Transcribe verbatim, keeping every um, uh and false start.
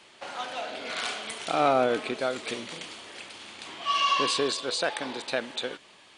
Okie dokie. This is the second attempt at